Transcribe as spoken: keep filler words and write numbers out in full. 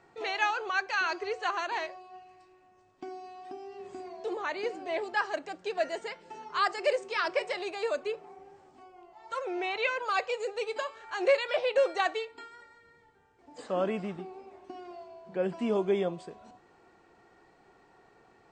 मेरा और माँ का आखिरी सहारा है। तुम्हारी इस बेहुदा हरकत की वजह से आज अगर इसकी आंखें चली गई होती तो मेरी और माँ की जिंदगी तो अंधेरे में ही डूब जाती। सॉरी दीदी, गलती हो गई हमसे।